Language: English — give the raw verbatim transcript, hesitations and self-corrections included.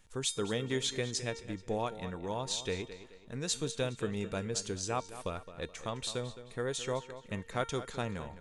First, the reindeer skins had to be bought in a raw state, and this was done for me by Mister Zapfa at Tromsø, Karasjok, and Kautokeino.